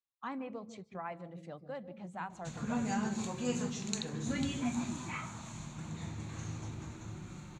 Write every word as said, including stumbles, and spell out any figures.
I'm able to thrive and to feel good because that's our. 그러면 거기에서 주문을